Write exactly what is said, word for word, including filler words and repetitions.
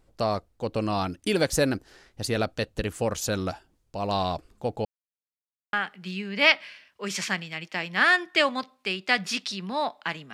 voittaa kotonaan Ilveksen ja siellä Petteri Forsell palaa koko 理由でお医者さんになりたいなんて思っていた時期もあります。